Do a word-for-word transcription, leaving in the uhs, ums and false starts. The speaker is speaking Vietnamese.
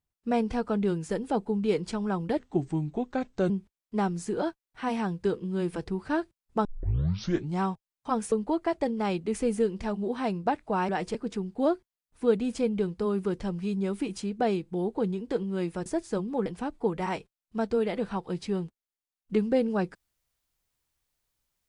Men theo con đường dẫn vào cung điện trong lòng đất của vương quốc Cát Tân, nằm giữa hai hàng tượng người và thú khác bằng duyện nhau. Hoàng vương quốc Cát Tân này được xây dựng theo ngũ hành bát quái loại chữ của Trung Quốc. Vừa đi trên đường tôi vừa thầm ghi nhớ vị trí bày bố của những tượng người và rất giống một trận pháp cổ đại mà tôi đã được học ở trường. Đứng bên ngoài